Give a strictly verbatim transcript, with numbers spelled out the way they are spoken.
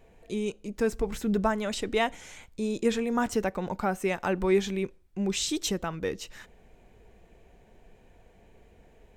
I, i to jest po prostu dbanie o siebie i jeżeli macie taką okazję albo jeżeli musicie tam być,